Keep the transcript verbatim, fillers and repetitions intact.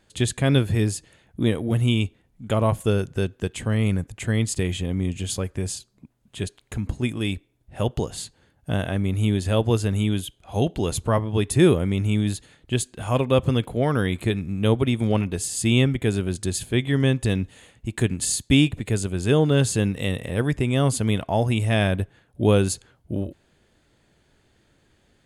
Just kind of his, you know, when he got off the, the, the train at the train station, I mean, it was just like this, just completely helpless. Uh, I mean, he was helpless and he was hopeless probably too. I mean, he was just huddled up in the corner. He couldn't, nobody even wanted to see him because of his disfigurement, and he couldn't speak because of his illness and, and everything else. I mean, all he had was